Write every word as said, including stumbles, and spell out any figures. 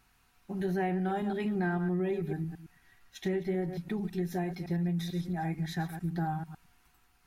Unter seinem neuen Ringnamen Raven stellte er die dunkle Seite der menschlichen Eigenschaften dar.